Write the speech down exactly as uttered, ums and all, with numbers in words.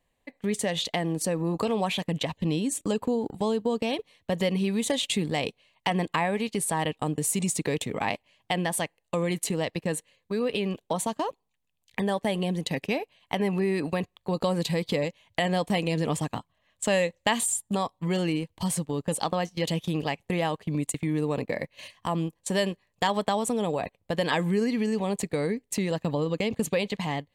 researched, and so we were going to watch like a Japanese local volleyball game, but then he researched too late, and then I already decided on the cities to go to, right? And that's like already too late because we were in Osaka and they were playing games in Tokyo, and then we went we're going to Tokyo and they were playing games in Osaka. So that's not really possible because otherwise you're taking like three hour commutes if you really want to go. Um, so then that that wasn't going to work. But then I really, really wanted to go to like a volleyball game because we're in Japan.